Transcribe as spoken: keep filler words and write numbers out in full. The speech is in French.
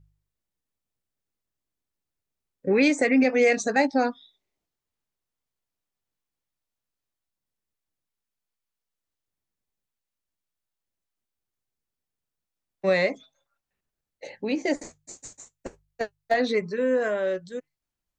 Oui, salut Gabriel, ça va et toi? Ouais, oui, c'est ça. J'ai deux, euh, deux.